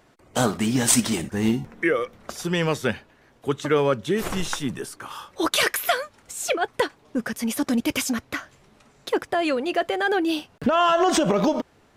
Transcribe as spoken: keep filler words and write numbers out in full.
Al día siguiente. いや、すみません。こちらは ジェイティーシー ですか。お客さん、しまった。うかつに外に出てしまった。客対応苦手なのに。No, no se preocupe.